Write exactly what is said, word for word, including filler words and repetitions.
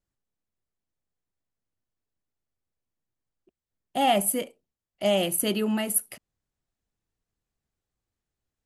É, se- é, seria uma escala.